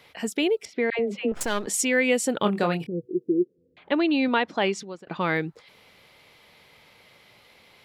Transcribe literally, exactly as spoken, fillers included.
has been experiencing some serious and ongoing health issues, and we knew my place was at home.